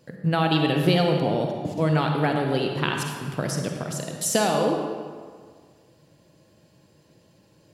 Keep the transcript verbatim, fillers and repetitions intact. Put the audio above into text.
not even available or not readily passed from person to person. So